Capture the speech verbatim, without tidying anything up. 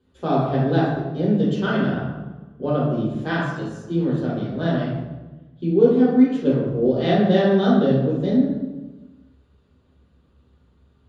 fog had left Indochina, one of the fastest steamers on the Atlantic, he would have reached Liverpool and then London within